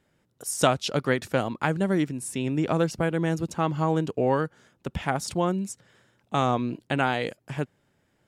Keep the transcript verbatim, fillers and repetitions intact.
such a great film. I've never even seen the other Spider-Mans with Tom Holland or the past ones. Um, and I had